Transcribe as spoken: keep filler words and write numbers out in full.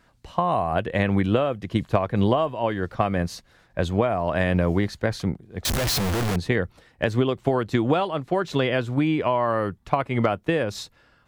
pod, and we love to keep talking. Love all your comments as well, and uh, we expect some expect some good ones here as we look forward to. Well, unfortunately, as we are talking about this,